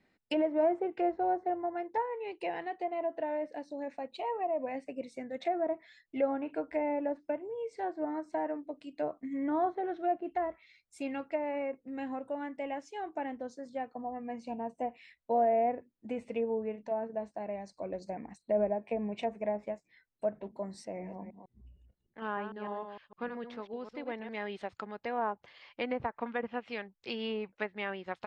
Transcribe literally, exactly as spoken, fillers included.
Y les voy a decir que eso va a ser momentáneo y que van a tener otra vez a su jefa chévere, voy a seguir siendo chévere. Lo único que los permisos van a estar un poquito, no se los voy a quitar, sino que mejor con antelación para entonces ya, como me mencionaste, poder distribuir todas las tareas con los demás. De verdad que muchas gracias por tu consejo. Ay, no, con mucho gusto y bueno, me avisas cómo te va en esa conversación y pues me avisas